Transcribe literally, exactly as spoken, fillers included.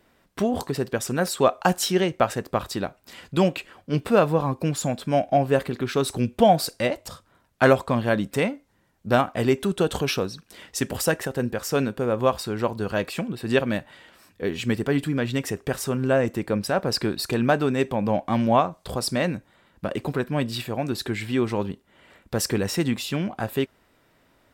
pour que cette personne-là soit attirée par cette partie-là. Donc, on peut avoir un consentement envers quelque chose qu'on pense être, alors qu'en réalité, ben, elle est tout autre chose. C'est pour ça que certaines personnes peuvent avoir ce genre de réaction, de se dire, mais euh, je ne m'étais pas du tout imaginé que cette personne-là était comme ça, parce que ce qu'elle m'a donné pendant un mois, trois semaines, ben, est complètement différent de ce que je vis aujourd'hui. Parce que la séduction a fait